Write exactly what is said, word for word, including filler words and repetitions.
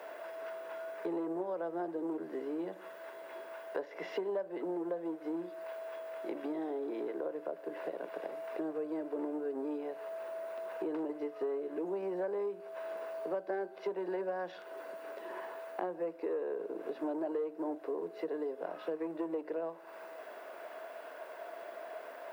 Et les mots à la main de nous le dire, parce que s'il nous l'avait dit, eh bien, il n'aurait pas pu le faire après. Quand je voyais un bonhomme venir, il me disait, Louise, allez, va-t'en tirer les vaches. Avec, euh, je m'en allais avec mon pot tirer les vaches, avec de lait gras.